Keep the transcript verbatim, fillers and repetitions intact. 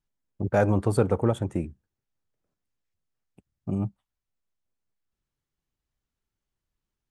انت قاعد منتظر ده كله عشان تيجي؟ مم.